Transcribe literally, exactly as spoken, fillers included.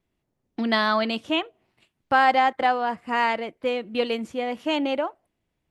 una O N G para trabajar de violencia de género